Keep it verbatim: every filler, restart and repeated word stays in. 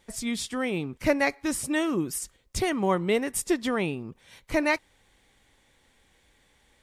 As you stream, connect the snooze. ten more minutes to dream. Connect.